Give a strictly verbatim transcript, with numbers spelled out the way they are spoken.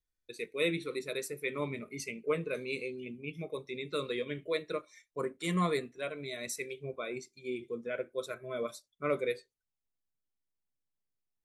se puede visualizar ese fenómeno y se encuentra en, mi, en el mismo continente donde yo me encuentro, ¿por qué no adentrarme a ese mismo país y encontrar cosas nuevas? ¿No lo crees?